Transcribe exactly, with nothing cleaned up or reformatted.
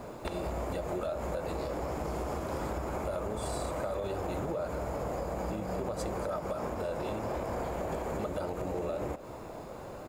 di Japura tadinya. Terus kalau yang di luar itu masih kerabat dari Medang Kemulan.